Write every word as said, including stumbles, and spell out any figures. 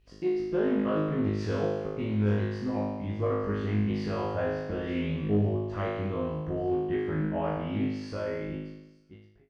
It's being open yourself in that it's not, you've got to present yourself as being or taking on board different ideas. So it's